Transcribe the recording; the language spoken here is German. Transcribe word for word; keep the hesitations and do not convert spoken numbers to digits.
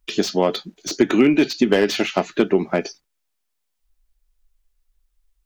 Wort. Es begründet die Weltherrschaft der Dummheit.